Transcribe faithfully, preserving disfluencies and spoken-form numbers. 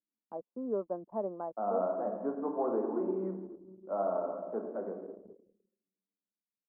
I see you have been petting my face. Uh, and just before they leave, because uh, I guess